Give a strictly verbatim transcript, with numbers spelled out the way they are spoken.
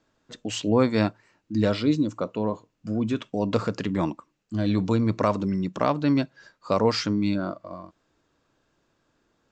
условия для жизни, в которых будет отдых от ребенка. Любыми правдами, неправдами, хорошими